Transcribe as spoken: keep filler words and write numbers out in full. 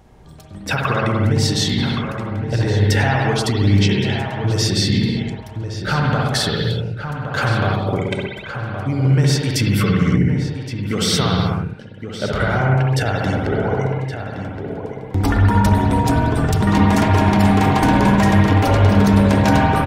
Takradi misses you, and the entire Western region misses you. Come back soon. Come back quick. We miss eating from you. Your son, a proud Tadi boy.